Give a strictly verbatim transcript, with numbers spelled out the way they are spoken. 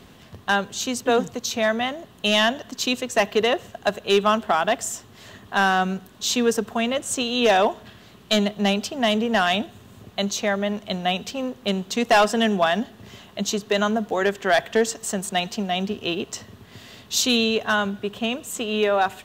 Um, she's both the chairman and the chief executive of Avon Products. Um, she was appointed C E O in nineteen ninety-nine and chairman in, nineteen, in two thousand one, and she's been on the board of directors since nineteen ninety-eight. She um, became C E O after